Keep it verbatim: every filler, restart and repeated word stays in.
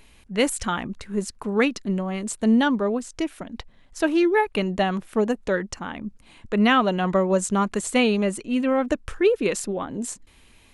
This time, to his great annoyance, the number was different, so he reckoned them for the third time. But now the number was not the same as either of the previous ones.